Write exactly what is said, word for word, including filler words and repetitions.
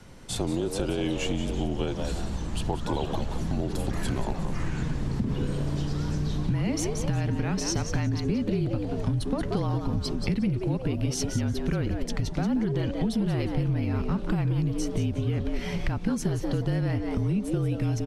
Самец-реющий būvēt sporta lauku multifunkcionālu. Mēs, tā ir Brasas apkaimes biedrība, un sporta laukums ir viņu kopīgi izsapņots projekts, kas pērnruden uzvarēja pirmajā apkaimju iniciatīvu, jeb, kā pilsēta to dēvē, līdzdalīgās